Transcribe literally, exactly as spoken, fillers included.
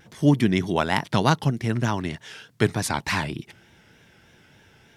พูดอยู่ในหัวแล้วแต่ว่าคอนเทนต์เราเนี่ยเป็นภาษาไทย